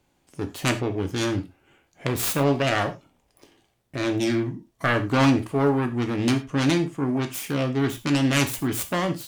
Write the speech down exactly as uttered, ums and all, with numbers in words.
the temple within has sold out, and you are going forward with a new printing for which uh, there's been a nice response